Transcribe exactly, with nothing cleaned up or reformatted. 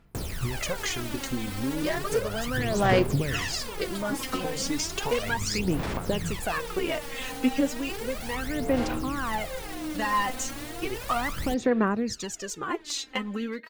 The attraction between moon yeah, and earth women are like, it must be me. It must be me. That's exactly it. Because we, we've never been taught that our pleasure matters just as much, and we were